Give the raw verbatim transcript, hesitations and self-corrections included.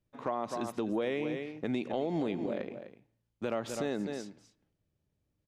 cross is the way and the only way that our sins